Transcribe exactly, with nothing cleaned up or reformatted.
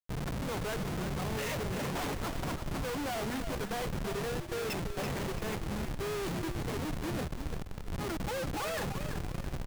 You know, back in the day, you know, we gotta reach to the back to the head there and thank you, thank you.